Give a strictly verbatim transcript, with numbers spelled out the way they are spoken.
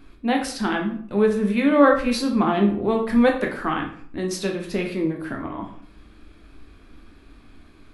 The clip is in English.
Next time, with a view to our peace of mind, we'll commit the crime instead of taking the criminal.